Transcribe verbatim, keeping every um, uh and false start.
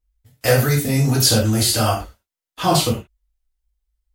everything would suddenly stop. Hospital.